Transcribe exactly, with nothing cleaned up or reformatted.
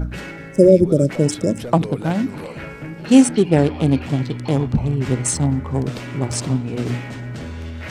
Sever bir karakter. On the phone, here's the very enigmatic L P with a song called Lost on You.